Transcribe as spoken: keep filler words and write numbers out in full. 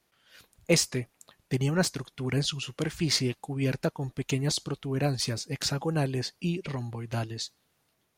Este tenía una estructura en su superficie cubierta con pequeñas protuberancias hexagonales y romboidales.